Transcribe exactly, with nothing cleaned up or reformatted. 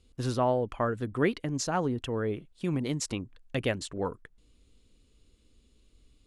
This is all a part of the great and salutary human instinct against work.